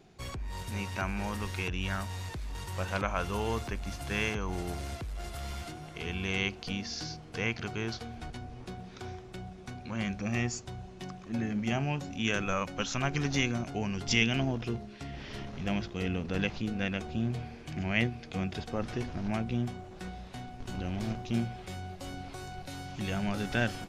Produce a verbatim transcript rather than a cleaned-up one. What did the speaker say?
necesitamos lo que sería pasarlas a dot, X T o L X T, creo que es. Bueno, entonces le enviamos y a la persona que le llega o nos llega a nosotros y damos a escogerlo. Dale aquí, dale aquí, mover, quedó en tres partes, damos aquí, damos aquí y le damos a aceptar.